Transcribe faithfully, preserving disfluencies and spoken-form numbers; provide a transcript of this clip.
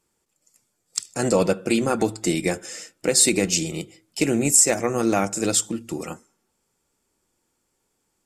Andò dapprima a bottega presso i Gagini, che lo iniziarono all'arte della scultura.